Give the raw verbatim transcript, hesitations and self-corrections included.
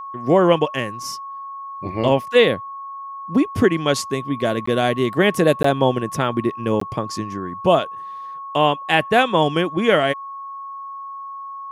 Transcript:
Royal Rumble ends mm-hmm. off there. We pretty much think we got a good idea. Granted, at that moment in time, we didn't know Punk's injury. But um, at that moment, we are